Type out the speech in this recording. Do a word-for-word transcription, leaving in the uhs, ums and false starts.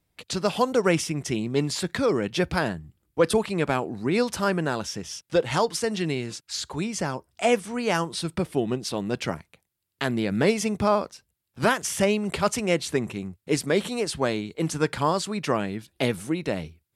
to the Honda racing team in Sakura, Japan. We're talking about real-time analysis that helps engineers squeeze out every ounce of performance on the track. And the amazing part? That same cutting-edge thinking is making its way into the cars we drive every day.